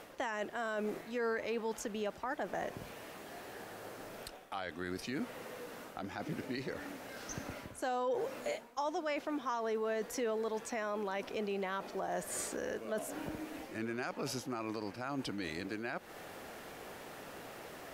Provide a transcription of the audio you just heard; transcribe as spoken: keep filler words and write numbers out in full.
that um, you're able to be a part of it. I agree with you. I'm happy to be here. So all the way from Hollywood to a little town like Indianapolis. It must... Indianapolis is not a little town to me. Indianapolis